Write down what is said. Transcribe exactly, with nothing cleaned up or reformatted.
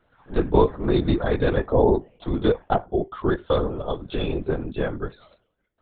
The book may be identical to the apocryphal of Jannes and Jambres.